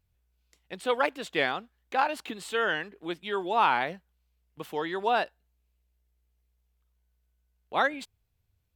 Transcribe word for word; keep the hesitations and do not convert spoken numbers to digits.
And so write this down. God is concerned with your why before your what. Why are you